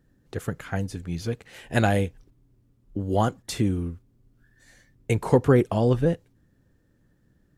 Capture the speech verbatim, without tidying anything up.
different kinds of music, and I want to incorporate all of it,